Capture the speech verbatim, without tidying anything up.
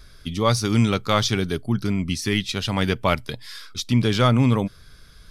religioasă în lăcașele de cult, în biserici și așa mai departe. Știm deja, nu în România,